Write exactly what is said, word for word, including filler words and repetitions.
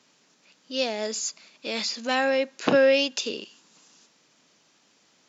Yes, it's very pretty.